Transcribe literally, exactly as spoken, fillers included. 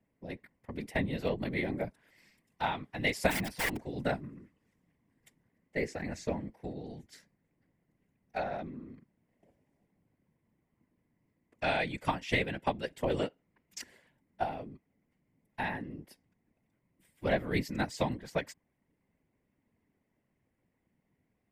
like probably ten years old, maybe younger. Um, and they sang a song called, um, they sang a song called, um, uh, You Can't Shave in a Public Toilet. Um, and for whatever reason, that song just like